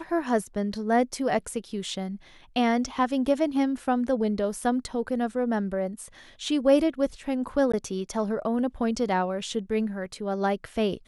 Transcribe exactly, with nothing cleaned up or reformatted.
her husband led to execution, and, having given him from the window some token of remembrance, she waited with tranquillity till her own appointed hour should bring her to a like fate.